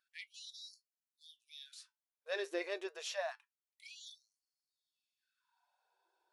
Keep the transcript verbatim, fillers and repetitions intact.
Then as they entered the shed,